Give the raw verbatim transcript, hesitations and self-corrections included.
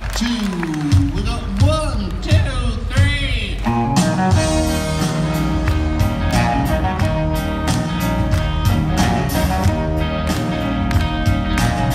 two, we got one, two, three.